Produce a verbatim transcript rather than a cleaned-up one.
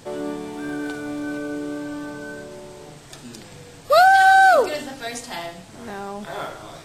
Woo! As good as the first time. No.